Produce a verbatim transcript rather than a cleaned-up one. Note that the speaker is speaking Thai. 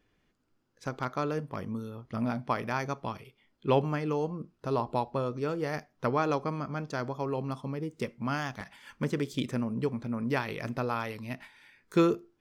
สักพักก็เริ่มปล่อยมือหลังๆปล่อยได้ก็ปล่อยล้มไหมล้มถลอกปอกเปิกเยอะแยะแต่ว่าเราก็มั่นใจว่าเขาล้มแล้วเขาไม่ได้เจ็บมากอ่ะไม่ใช่ไปขี่ถนนยงถนนใหญ่อันตรายอย่างเงี้ยคือ